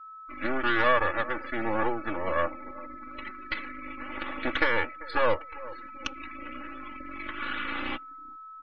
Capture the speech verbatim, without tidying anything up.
Here they are. I haven't seen one of those in a while. Okay, so